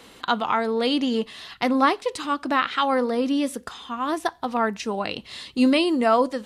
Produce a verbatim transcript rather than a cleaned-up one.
of Our Lady, I'd like to talk about how Our Lady is the cause of our joy. You may know that